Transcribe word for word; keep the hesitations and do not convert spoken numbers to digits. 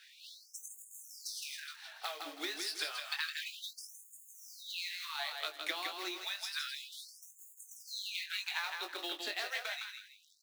A wisdom of godly wisdom applicable to everybody.